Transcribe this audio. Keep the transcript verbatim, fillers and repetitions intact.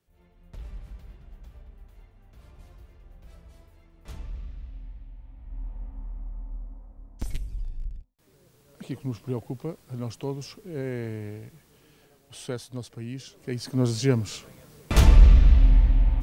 Aquilo que nos preocupa, a nós todos, é o sucesso do nosso país, que é isso que nós desejamos.